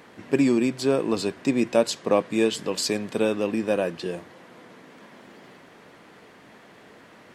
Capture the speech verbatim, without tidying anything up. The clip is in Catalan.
Prioritza les activitats pròpies del centre de lideratge.